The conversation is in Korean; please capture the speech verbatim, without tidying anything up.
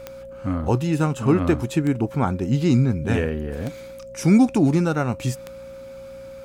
어. 어디 이상 절대 어. 부채 비율이 높으면 안 돼. 이게 있는데 예, 예. 중국도 우리나라랑 비슷